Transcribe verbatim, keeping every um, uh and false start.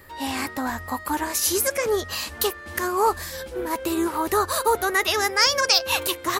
えー、あとは心静かに結果を待てるほど大人ではないので結果発